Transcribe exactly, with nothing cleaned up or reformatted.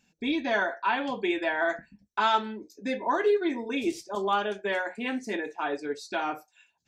Be there. I will be there. Um, they've already released a lot of their hand sanitizer stuff.